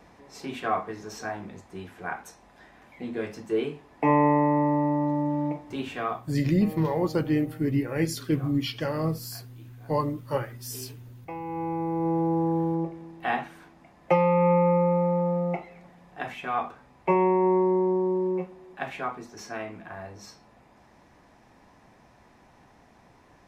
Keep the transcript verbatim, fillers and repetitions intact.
C sharp is the same as D flat. Then you go to D. D sharp. Sie liefen außerdem für die Ice Revue Stars on Ice. F. F sharp. F sharp is the same as